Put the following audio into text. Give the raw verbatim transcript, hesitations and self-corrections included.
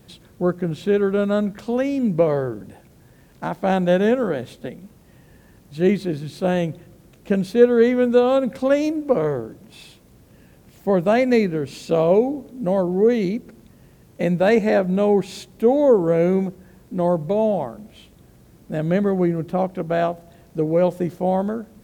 were considered an unclean bird. I find that interesting. Jesus is saying, consider even the unclean birds, for they neither sow nor reap, and they have no storeroom nor barns. Now remember we talked about the wealthy farmer